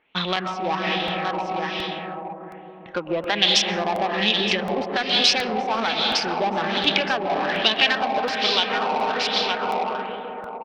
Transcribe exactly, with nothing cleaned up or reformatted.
Ah, lansia lansia. Kegiatan dan kesepakatan ini ujar Ustadz usai musalah sudah tiga kali, bahkan akan terus berlaku terus berlaku.